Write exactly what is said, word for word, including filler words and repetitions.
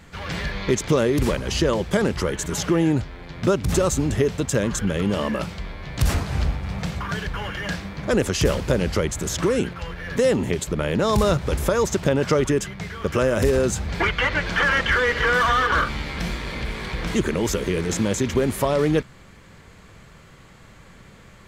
It's played when a shell penetrates the screen, but doesn't hit the tank's main armor. And if a shell penetrates the screen, then hits the main armor, but fails to penetrate it, the player hears, "We didn't penetrate their armor." You can also hear this message when firing at